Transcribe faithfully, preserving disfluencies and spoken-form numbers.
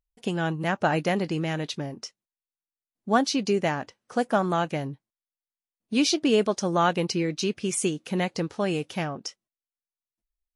Clicking on Napa Identity Management. Once you do that, click on Login. You should be able to log into your G P C Connect employee account.